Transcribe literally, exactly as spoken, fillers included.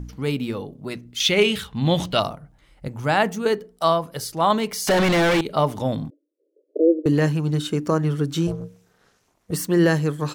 Radio with Sheikh Mukhtar, a graduate of Islamic Seminary of Qom. بالله من الشيطان الرجيم. بسم الله الرحمن